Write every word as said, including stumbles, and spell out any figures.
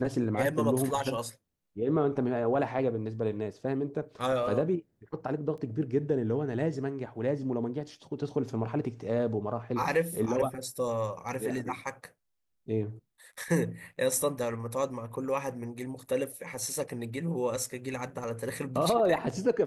الناس اللي يا معاك اما ما كلهم تطلعش مثلا، اصلا. يا اما انت م- ولا حاجه بالنسبه للناس، فاهم انت؟ اه فده اه. بي- بيحط عليك ضغط كبير جدا، اللي هو انا لازم انجح ولازم، ولو ما نجحتش تدخل تدخل في مرحله اكتئاب ومراحل عارف اللي عارف هو يا اسطى، عارف ايه اللي يعني يضحك؟ ايه. يا اسطى انت لما تقعد مع كل واحد من جيل مختلف يحسسك ان الجيل هو اذكى جيل عدى على تاريخ اه البشريه. يحسسك